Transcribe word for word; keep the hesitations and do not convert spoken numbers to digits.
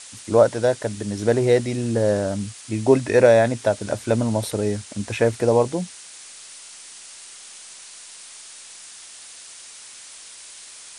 في الوقت ده كانت بالنسبة لي هي دي ال- الجولد ايرا يعني بتاعت الافلام المصرية. انت شايف كده برضو؟